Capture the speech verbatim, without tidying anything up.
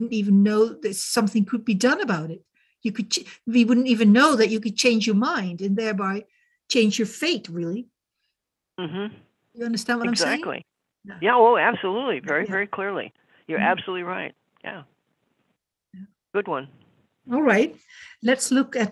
even know that something could be done about it. You could, we wouldn't even know that you could change your mind and thereby change your fate, really. Mm-hmm. You understand what exactly. I'm saying? Exactly. Yeah. Oh, absolutely. Very, yeah. very clearly. You're mm-hmm. absolutely right. Yeah. yeah. Good one. All right. Let's look at